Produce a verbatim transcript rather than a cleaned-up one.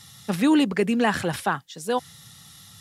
תביאו לי בגדים להחלפה, שזהו...